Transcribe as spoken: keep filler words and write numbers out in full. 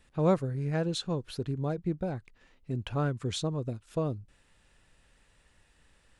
However, he had his hopes that he might be back in time for some of that fun.